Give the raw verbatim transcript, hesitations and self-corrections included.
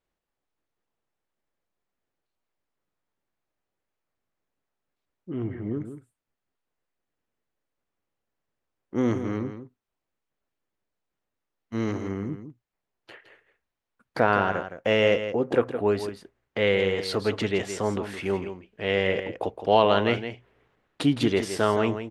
Uhum. Uhum. Uhum. Cara, é outra coisa é sobre a direção do filme. É o Coppola, né? Que direção, hein?